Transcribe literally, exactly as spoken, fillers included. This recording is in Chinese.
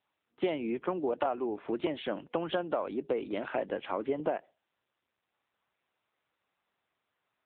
建于中国大陆福建省东山岛以北沿海的潮间带。